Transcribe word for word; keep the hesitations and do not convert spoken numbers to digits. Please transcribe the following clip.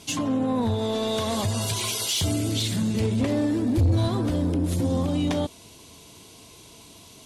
说世上的人啊问佛哟。